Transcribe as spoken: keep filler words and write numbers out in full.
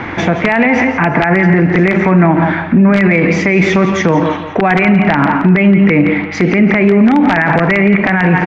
sociales a través del teléfono nueve seis ocho cuarenta veinte setenta y uno para poder ir canalizando